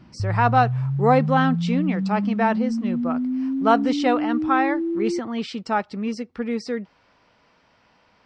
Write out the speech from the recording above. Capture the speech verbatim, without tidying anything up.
Or how about Roy Blount Junior talking about his new book? Love the show Empire? Recently, she talked to music producer